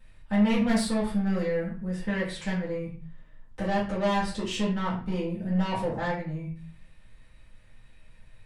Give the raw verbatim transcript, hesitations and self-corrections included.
I made my soul familiar with her extremity, that at the last it should not be a novel agony.